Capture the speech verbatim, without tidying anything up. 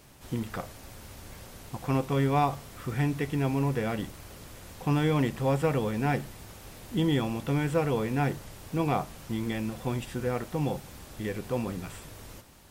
意味か。この問いは普遍的なものであり、このように問わざるを得ない、意味を求めざるを得ないのが人間の本質であるとも言えると思います。